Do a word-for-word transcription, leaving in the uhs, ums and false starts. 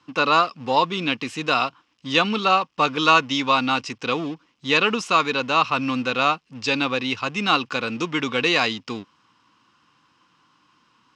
ನಂತರ ಬಾಬಿ ನಟಿಸಿದ ಯಮ್ಲಾ ಪಗ್ಲಾ ದೀವಾನಾ ಚಿತ್ರವು ಎರಡು ಸಾವಿರದ ಹನ್ನೊಂದರ ಜನವರಿ ಹದಿನಾಲ್ಕರಂದು ಬಿಡುಗಡೆಯಾಯಿತು.